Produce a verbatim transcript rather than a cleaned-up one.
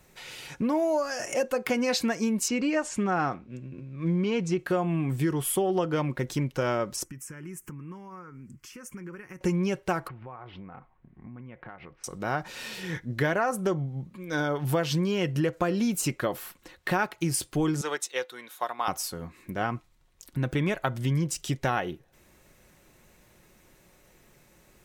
Ну, это, конечно, интересно медикам, вирусологам, каким-то специалистам, но, честно говоря, это не так важно, мне кажется, да. Гораздо важнее для политиков, как использовать эту информацию, да. Например, обвинить Китай.